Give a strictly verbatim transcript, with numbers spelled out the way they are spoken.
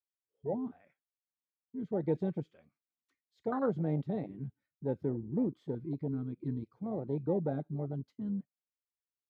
Why? Here's where it gets interesting. Scholars maintain that the roots of economic inequality go back more than ten